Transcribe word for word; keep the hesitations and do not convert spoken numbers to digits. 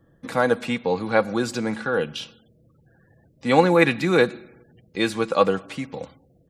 kind of people who have wisdom and courage. The only way to do it is with other people.